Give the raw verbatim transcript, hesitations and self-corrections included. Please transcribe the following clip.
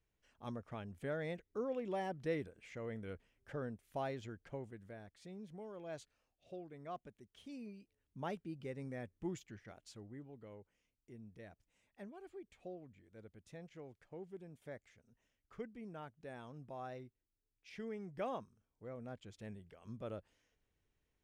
Omicron variant, early lab data showing the current Pfizer COVID vaccines more or less holding up, but the key might be getting that booster shot, so we will go in depth. And what if we told you that a potential COVID infection could be knocked down by chewing gum? Well, not just any gum, but a